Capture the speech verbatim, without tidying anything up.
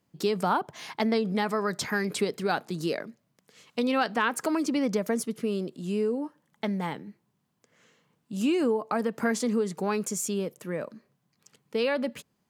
give up and they never return to it throughout the year. And you know what? That's going to be the difference between you and them. You are the person who is going to see it through. They are the